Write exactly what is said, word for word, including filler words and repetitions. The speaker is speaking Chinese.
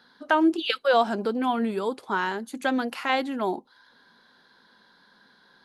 当地也会有很多那种旅游团，去专门开这种